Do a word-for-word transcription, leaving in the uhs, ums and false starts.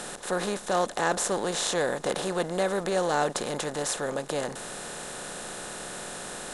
for he felt absolutely sure that he would never be allowed to enter this room again.